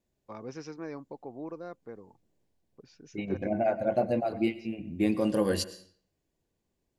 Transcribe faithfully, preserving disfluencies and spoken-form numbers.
A veces es medio un poco burda, pero pues es Sí, trata, entretenimiento. trata temas bien, bien controversiales.